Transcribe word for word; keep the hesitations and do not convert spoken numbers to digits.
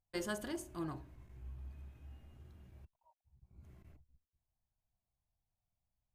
¿Esas tres o no?